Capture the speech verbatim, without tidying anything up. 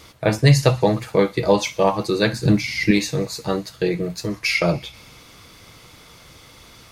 Als nächster Punkt folgt die Aussprache zu sechs Entschließungsanträgen zum Tschad.